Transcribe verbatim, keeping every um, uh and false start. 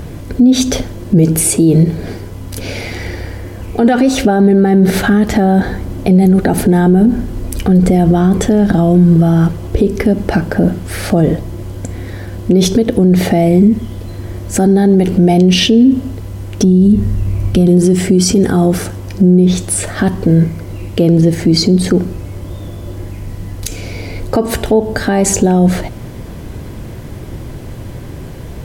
nicht mitziehen. Und auch ich war mit meinem Vater in der Notaufnahme und der Warteraum war pickepacke voll. Nicht mit Unfällen, sondern mit Menschen, die Gänsefüßchen auf nichts hatten, Gänsefüßchen zu. Kopfdruck, Kreislauf,